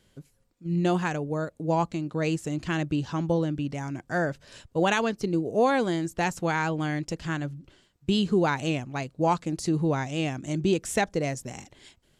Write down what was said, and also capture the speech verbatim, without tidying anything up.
know how to work, walk in grace and kind of be humble and be down to earth. But when I went to New Orleans, that's where I learned to kind of be who I am, like walk into who I am and be accepted as that.